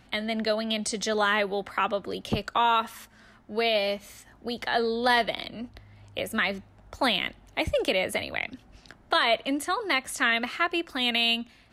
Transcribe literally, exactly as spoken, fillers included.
And then going into July, we'll probably kick off with week eleven is my plan. I think it is anyway. But until next time, happy planning,